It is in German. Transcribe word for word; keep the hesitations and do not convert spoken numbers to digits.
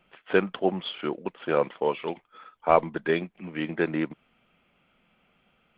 Zentrums für Ozeanforschung haben Bedenken wegen der Neben